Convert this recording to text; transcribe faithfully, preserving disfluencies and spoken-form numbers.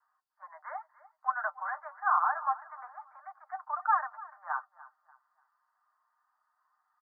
என்னது, உன்னோட குழந்தைக்கு ஆறு மாசத்திலேயே சில்லி சிக்கன் கொடுக்க ஆரம்பிச்சியா?